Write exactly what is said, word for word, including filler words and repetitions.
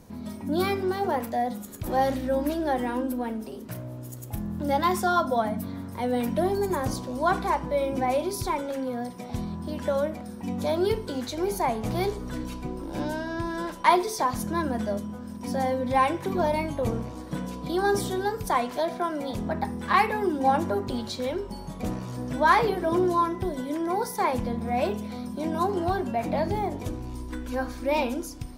Me and my mother were roaming around one day. Then I saw a boy. I went to him and asked, "What happened? Why are you standing here?" He told, "Can you teach me cycle?" Mm, I'll just ask my mother. So I ran to her and told, "He wants to learn cycle from me, but I don't want to teach him." "Why you don't want to? You know cycle, right? You know more better than your friends."